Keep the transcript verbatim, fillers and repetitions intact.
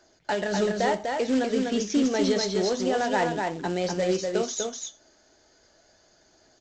El resultat és un edifici majestuós i elegant, a més de vistós.